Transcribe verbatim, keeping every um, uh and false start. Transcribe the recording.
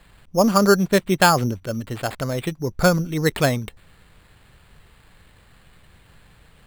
one hundred fifty thousand of them, it is estimated, were permanently reclaimed.